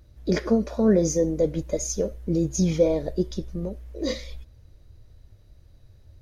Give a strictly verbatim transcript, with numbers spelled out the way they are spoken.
Il comprend les zones d'habitation, les divers équipements